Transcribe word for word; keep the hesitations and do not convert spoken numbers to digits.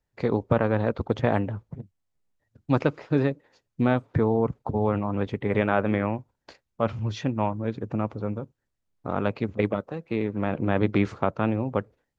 के ऊपर अगर है तो कुछ है अंडा। मतलब कि मुझे, मैं प्योर कोर नॉन वेजिटेरियन आदमी हूँ, और मुझे नॉन वेज इतना पसंद है। हालांकि वही बात है कि मैं मैं भी बीफ खाता नहीं हूँ, बट